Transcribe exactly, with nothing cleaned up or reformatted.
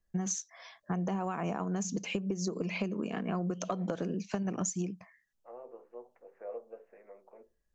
ناس عندها وعي أو ناس بتحب الذوق الحلو يعني، أو بتقدر الفن الأصيل. اه بالظبط، بس يا رب بس ايه ما نكونش